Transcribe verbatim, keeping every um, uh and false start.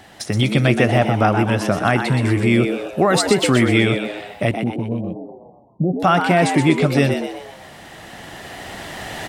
And you can make that happen by leaving us an iTunes review or a Stitcher review. At this podcast review comes in